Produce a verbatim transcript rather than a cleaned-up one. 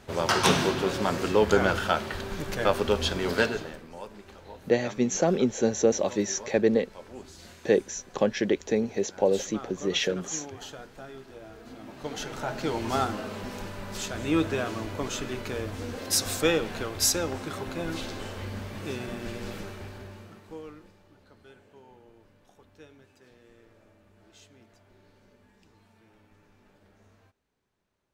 There have been some instances of his cabinet picks contradicting his policy positions. שאני יודע, במקום שלי כצופה או כעוצר או כחוקר, הכל מקבל פה חותמת רשמית.